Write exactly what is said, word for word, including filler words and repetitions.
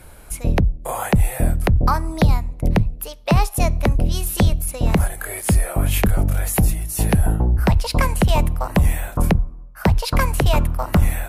О нет, он мент, тебя ждет инквизиция. Маленькая девочка, простите. Хочешь конфетку? Нет. Хочешь конфетку? Нет.